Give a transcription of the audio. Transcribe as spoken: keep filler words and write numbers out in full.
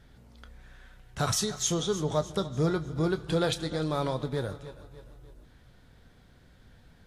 Taqsid so'zi lug'atda bo'lib bo'lib to'lash degan ma'noda beradi.